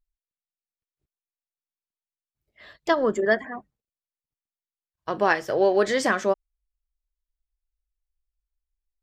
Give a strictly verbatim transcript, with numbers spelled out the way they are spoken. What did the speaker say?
但我觉得他，哦，不好意思，我我只是想说。